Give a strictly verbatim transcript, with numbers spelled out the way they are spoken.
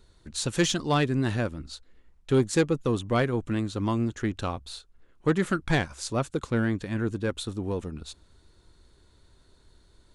sufficient light in the heavens to exhibit those bright openings among the treetops, where different paths left the clearing to enter the depths of the wilderness.